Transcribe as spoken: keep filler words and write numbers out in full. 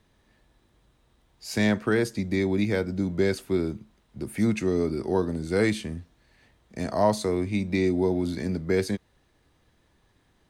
Sam Presti did what he had to do best for the future of the organization. And also he did what was in the best interest.